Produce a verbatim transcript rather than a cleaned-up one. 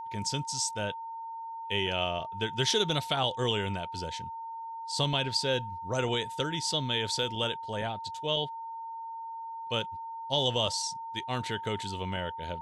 consensus that a uh, there, there should have been a foul earlier in that possession. Some might have said right away at thirty. Some may have said let it play out to twelve. But all of us, the armchair coaches of America, have